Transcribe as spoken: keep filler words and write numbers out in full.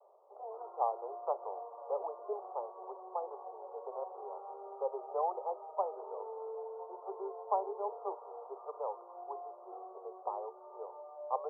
Causing suckle that was implanted with spider seeds as an embryo that is known as spider milk. She produced spider milk proteins in her milk, which is used to make BioSteel, a